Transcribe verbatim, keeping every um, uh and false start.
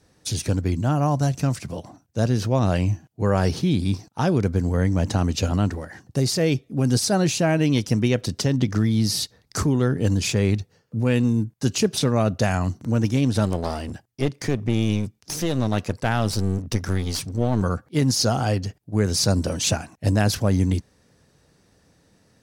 This is going to be not all that comfortable. That is why, were I he, I would have been wearing my Tommy John underwear. They say when the sun is shining, it can be up to ten degrees cooler in the shade. When the chips are all down, when the game's on the line, it could be feeling like a thousand degrees warmer inside where the sun don't shine. And that's why you need